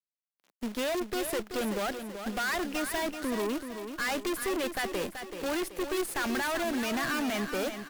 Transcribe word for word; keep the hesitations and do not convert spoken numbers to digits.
ᱜᱮᱞ ᱯᱮ ᱥᱮᱯᱴᱮᱢᱵᱚᱨ ᱵᱟᱨ ᱜᱮᱥᱟᱭ ᱛᱩᱨᱩᱭ ᱟᱭ ᱴᱤ ᱥᱤ ᱞᱮᱠᱟᱛᱮ ᱯᱚᱨᱤᱥᱛᱷᱤᱛᱤ ᱥᱟᱢᱲᱟᱣ ᱨᱮ ᱢᱮᱱᱟᱜᱼᱟ ᱢᱮᱱᱛᱮ